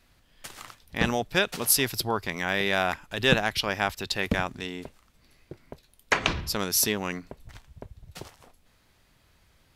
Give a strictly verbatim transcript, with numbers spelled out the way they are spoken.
Animal pit. Let's see if it's working. I uh, I did actually have to take out the some of the ceiling.